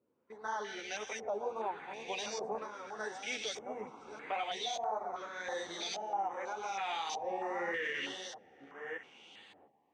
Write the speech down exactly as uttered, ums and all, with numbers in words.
Final del Neo treinta y uno, ponemos una, una disquito aquí para bailar. Mi mamá regala eh,